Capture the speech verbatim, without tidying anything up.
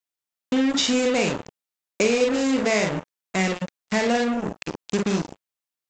Jing Chi Ling, Amy Wen, and Helen Gibby.